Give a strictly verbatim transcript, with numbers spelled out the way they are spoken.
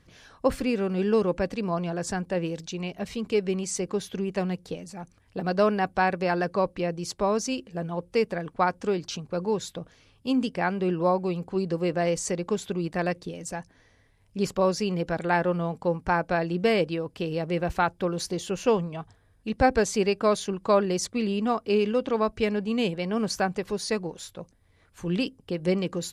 Offrirono il loro patrimonio alla Santa Vergine affinché venisse costruita una chiesa. La Madonna apparve alla coppia di sposi la notte tra il quattro e il cinque agosto, indicando il luogo in cui doveva essere costruita la chiesa. Gli sposi ne parlarono con Papa Liberio, che aveva fatto lo stesso sogno. Il Papa si recò sul Colle Esquilino e lo trovò pieno di neve, nonostante fosse agosto. Fu lì che venne costruita